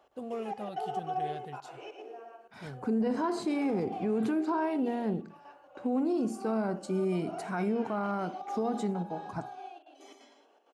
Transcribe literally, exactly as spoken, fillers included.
어떤 걸 갖다가 기준으로 해야 될지. 음. 근데 사실 요즘 사회는 돈이 있어야지 자유가 주어지는 것 같아.